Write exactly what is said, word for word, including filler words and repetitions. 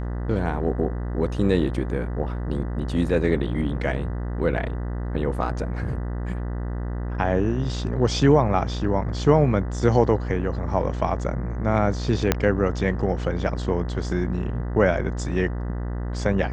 对啊，我我我听了也觉得哇，你你继续在这个领域应该未来很有发展。还行，我希望啦，希望希望我们之后都可以有很好的发展。那谢谢 Gabriel 今天跟我分享说，就是你未来的职业生涯